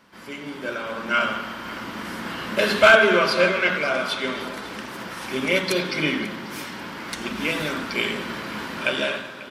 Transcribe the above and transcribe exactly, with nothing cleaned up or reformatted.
Fin de la jornada. Es válido hacer una aclaración. Quien esto escribe y tiene que haya